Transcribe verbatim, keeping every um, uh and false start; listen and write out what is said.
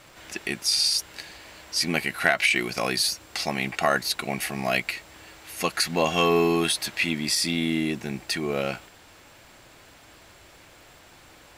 it's seemed like a crapshoot with all these plumbing parts going from like flexible hose to P V C, then to a